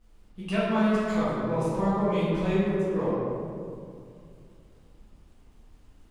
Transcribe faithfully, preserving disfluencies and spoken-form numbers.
He kept my head covered while Sparkle Maid played with the rope.